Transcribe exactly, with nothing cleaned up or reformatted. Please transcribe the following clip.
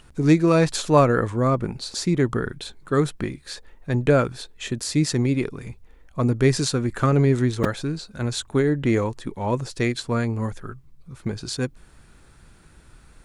The legalized slaughter of robins, cedar birds, grosbeaks, and doves should cease immediately, on the basis of economy of resources and a square deal to all the states lying northward of Mississippi.